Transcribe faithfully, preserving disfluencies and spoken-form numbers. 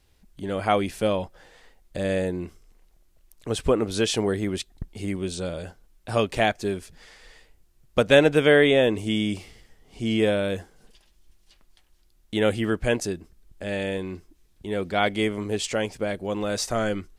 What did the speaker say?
you know, how he fell, and was put in a position where he was he was uh, held captive. But then at the very end, he he uh, you know, he repented, and you know, God gave him his strength back one last time,